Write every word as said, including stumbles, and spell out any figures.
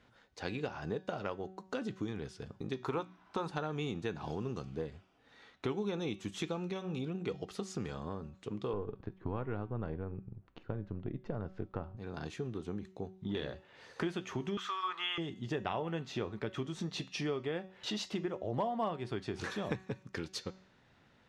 자기가 안 했다라고 끝까지 부인을 했어요. 이제 그랬던 사람이 이제 나오는 건데, 결국에는 이 주치감경 이런 게 없었으면 좀 더 교화를 하거나 이런 기간이 좀 더 있지 않았을까, 이런 아쉬움도 좀 있고. 예. 그래서 조두순이 이제 나오는 지역, 그러니까 조두순 집 주역에 씨씨티비를 어마어마하게 설치했었죠. 그렇죠.